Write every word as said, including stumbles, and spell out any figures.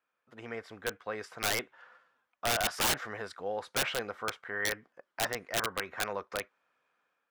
that he made some good plays tonight. Uh, aside from his goal, especially in the first period, I think everybody kind of looked like